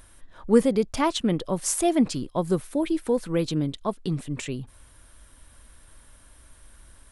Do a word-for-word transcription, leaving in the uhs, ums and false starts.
with a detachment of seventy of the forty-fourth Regiment of Infantry.